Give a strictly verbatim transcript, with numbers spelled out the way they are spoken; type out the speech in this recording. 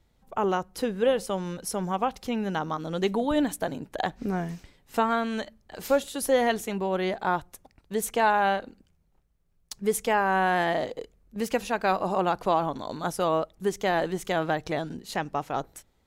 alla turer som, som har varit kring den där mannen. Och det går ju nästan inte. Nej. För han, först så säger Helsingborg att vi ska, vi ska, vi ska försöka hålla kvar honom. Alltså vi ska, vi ska verkligen kämpa för att